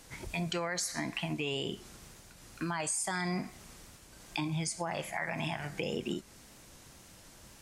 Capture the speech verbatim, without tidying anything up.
endorsement can be, my son and his wife are going to have a baby.